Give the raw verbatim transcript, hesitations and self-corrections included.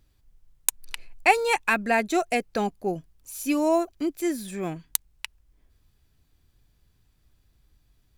Enye abladzo etɔ̃ ko siwo ŋuti zrɔ̃.